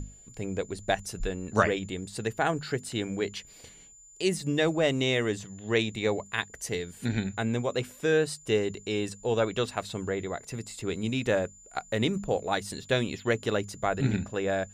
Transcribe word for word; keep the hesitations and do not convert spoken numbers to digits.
something that was better than right. radium. So they found tritium, which is nowhere near as radioactive. Mm-hmm. And then what they first did is, although it does have some radioactivity to it, and you need a an import license, don't you? It's regulated by the mm-hmm. Nuclear